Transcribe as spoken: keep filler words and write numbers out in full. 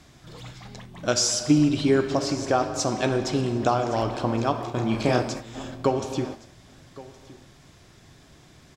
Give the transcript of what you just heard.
a speed here, plus he's got some entertaining dialogue coming up, and you can't go through